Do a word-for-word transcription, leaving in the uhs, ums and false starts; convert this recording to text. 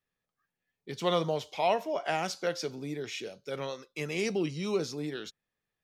It's one of the most powerful aspects of leadership that will enable you as leaders